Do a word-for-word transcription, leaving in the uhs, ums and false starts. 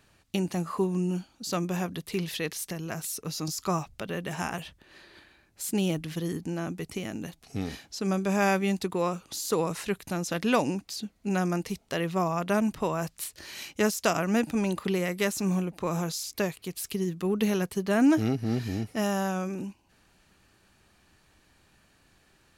intention som behövde tillfredsställas och som skapade det här snedvridna beteendet. Mm. Så man behöver ju inte gå så fruktansvärt långt när man tittar i vardagen på att jag stör mig på min kollega som håller på att ha stökigt skrivbord hela tiden. Mm, mm, mm. Um,